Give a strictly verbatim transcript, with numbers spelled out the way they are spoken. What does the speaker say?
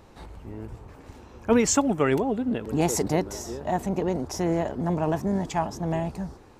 Yeah. I mean, it sold very well, didn't it? Yes, it did. It, yeah. I think it went to number eleven in the charts in America.